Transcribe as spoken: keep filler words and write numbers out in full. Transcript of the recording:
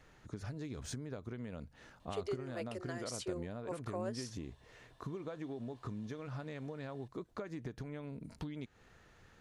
그래서 한 적이 없습니다. 그러면은 아 그러네 난 그런 줄 알았다 미안하다 이러면 되는 문제지. 그걸 가지고 뭐 검증을 하네 뭐네 하고 끝까지 대통령 부인이